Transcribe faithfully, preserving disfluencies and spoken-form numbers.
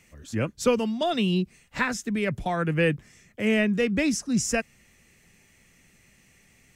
dollars. Yep. So the money has to be a part of it. And they basically set